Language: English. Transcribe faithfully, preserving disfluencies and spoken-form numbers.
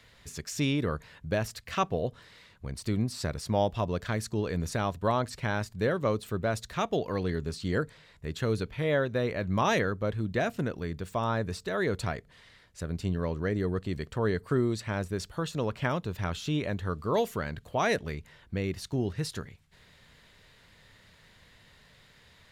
Succeed, or Best Couple. When students at a small public high school in the South Bronx cast their votes for Best Couple earlier this year, they chose a pair they admire but who definitely defy the stereotype. seventeen-year-old radio rookie Victoria Cruz has this personal account of how she and her girlfriend quietly made school history.